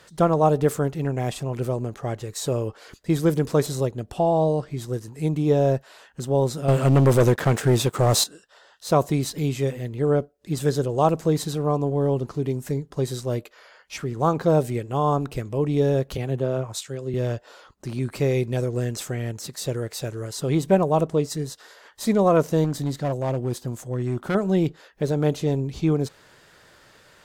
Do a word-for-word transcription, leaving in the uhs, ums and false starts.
done a lot of different international development projects. So he's lived in places like Nepal, he's lived in India, as well as a, a number of other countries across Southeast Asia and Europe. He's visited a lot of places around the world, including th- places like Sri Lanka, Vietnam, Cambodia, Canada, Australia, the U K, Netherlands, France, et cetera, et cetera. So he's been a lot of places, seen a lot of things, and he's got a lot of wisdom for you. Currently, as I mentioned, Hugh and his